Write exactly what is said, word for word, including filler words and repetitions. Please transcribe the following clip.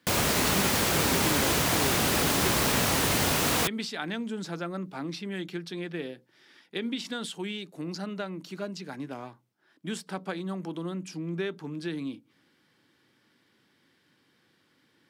엠비씨 안영준 사장은 방심위의 결정에 대해 엠비씨는 소위 공산당 기관지가 아니다. 뉴스타파 인용 보도는 중대범죄행위.